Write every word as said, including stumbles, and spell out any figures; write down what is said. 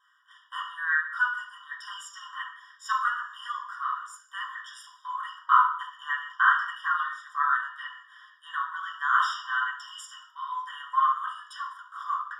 and you're cooking and you're tasting, and so when the meal comes, then you're just loading up and adding onto the calories you've already been, you know, really noshing on and tasting all day long. What do you tell the cook?